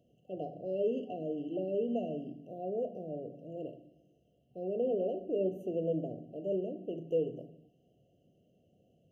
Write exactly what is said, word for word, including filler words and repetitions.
കണ്ടോ, ആയി ആയി, ലായി ലായി, ആവ് ആവ്, അങ്ങനെ അങ്ങനെയുള്ള വേർഡ്സുകളുണ്ടാവും. അതെല്ലാം എടുത്തെഴുതാം.